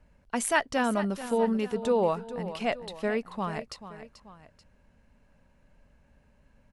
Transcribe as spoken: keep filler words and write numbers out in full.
I sat down on the form near the door and kept very quiet.